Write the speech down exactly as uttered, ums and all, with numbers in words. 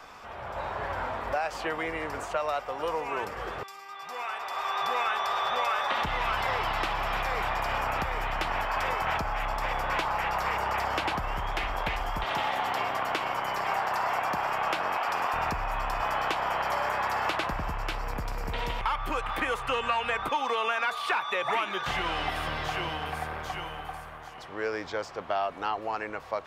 Last year, we didn't even sell out the little room. I put the pistol on that poodle and I shot that. Run the jewels, jewels, jewels. It's really just about not wanting to fuck